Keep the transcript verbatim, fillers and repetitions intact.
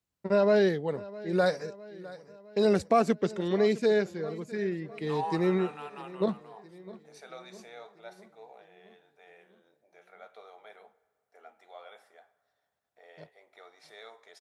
nave, bueno, y la, en el espacio, pues como una I C S o algo así, que no, tienen... No, no, no, no, no, no, no. Es el Odiseo clásico eh, del, del relato de Homero, de la antigua Grecia, eh, en que Odiseo, que es